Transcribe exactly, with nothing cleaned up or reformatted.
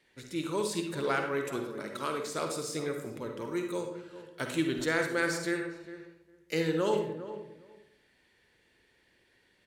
Vertijos, he collaborates with an iconic salsa singer from Puerto Rico, a Cuban jazz master, and an old